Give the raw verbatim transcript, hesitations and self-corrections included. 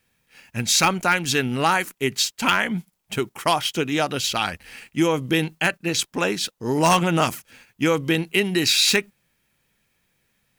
And sometimes in life, it's time to cross to the other side. You have been at this place long enough. You have been in this sick